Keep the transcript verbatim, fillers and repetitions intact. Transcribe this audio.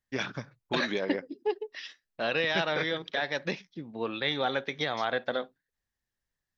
क्या? फूल भी आ गया? अरे यार, अभी हम क्या कहते हैं कि बोलने ही वाले थे कि हमारे तरफ